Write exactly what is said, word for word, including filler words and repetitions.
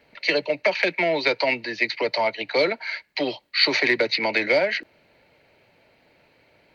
qui répond parfaitement aux attentes des exploitants agricoles pour chauffer les bâtiments d'élevage.